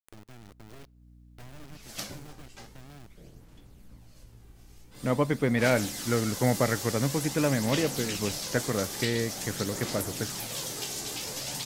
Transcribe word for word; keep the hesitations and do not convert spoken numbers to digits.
No, papi, pues mira, lo- lo- como para recordar un poquito la memoria, pues vos te acordás que, que fue lo que pasó, pues